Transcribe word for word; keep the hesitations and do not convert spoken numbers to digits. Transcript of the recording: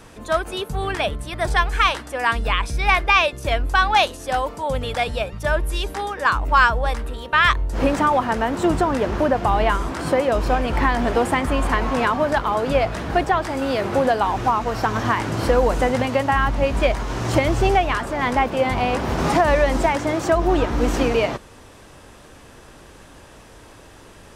周肌肤累积的伤害，就让雅诗兰黛全方位修复你的眼周肌肤老化问题吧。平常我还蛮注重眼部的保养，所以有时候你看了很多三 C 产品啊，或者熬夜，会造成你眼部的老化或伤害。所以我在这边跟大家推荐全新的雅诗兰黛 D N A 特润再生修护眼部系列。